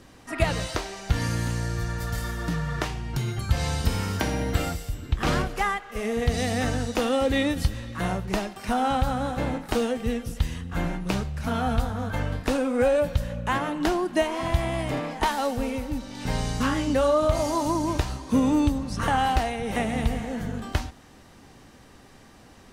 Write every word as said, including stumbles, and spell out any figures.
Together. I've got evidence, I've got confidence, I'm a conqueror, I know that I win, I know whose I am.